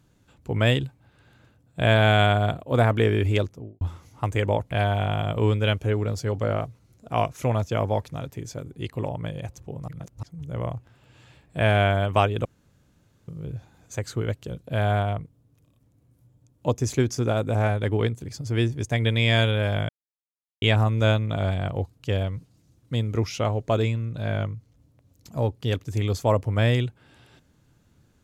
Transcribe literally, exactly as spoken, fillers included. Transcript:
på mail. Eh, och det här blev ju helt ohanterbart. Eh, och under den perioden så jobbade jag ja, från att jag vaknade tills jag gick och la mig ett på natten. Det var eh, varje dag. Sex, sju veckor. Eh, och till slut så där, det här det går inte liksom. Så vi, vi stängde ner eh, e-handeln eh, och eh, min brorsa hoppade in eh, och hjälpte till att svara på mail.